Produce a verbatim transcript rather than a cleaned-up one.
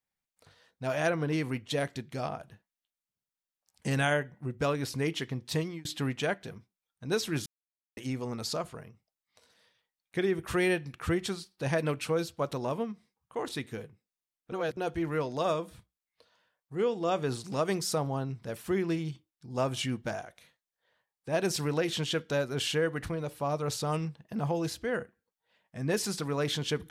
Now, Adam and Eve rejected God, and our rebellious nature continues to reject him, and this results in evil and the suffering. Could he have created creatures that had no choice but to love him? Of course he could, but it would not be real love. Real love is loving someone that freely loves you back. That is the relationship that is shared between the Father, Son, and the Holy Spirit. And this is the relationship